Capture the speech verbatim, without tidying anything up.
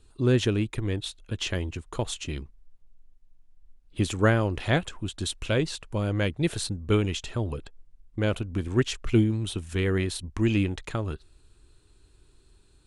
leisurely commenced a change of costume. His round hat was displaced by a magnificent burnished helmet, mounted with rich plumes of various brilliant colours.